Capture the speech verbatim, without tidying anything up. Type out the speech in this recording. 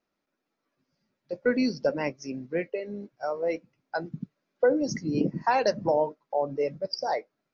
They produced the magazine "Britain Awake" and previously had a blog on their website.